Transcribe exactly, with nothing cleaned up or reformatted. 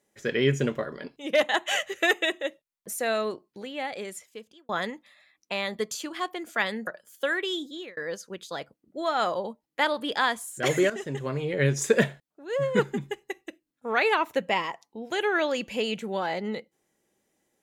City. It's an apartment. Yeah. So Leah is fifty-one, and the two have been friends for thirty years, which, like, whoa, that'll be us. That'll be us in twenty years. Woo! Right off the bat, literally page one,